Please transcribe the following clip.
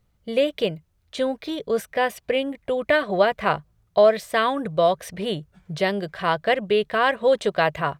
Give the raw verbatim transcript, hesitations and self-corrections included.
लेकिन, चूंकि उसका स्प्रिंग टूटा हुआ था, और साउंड बॉक्स भी, जंग खाकर बेकार हो चुका था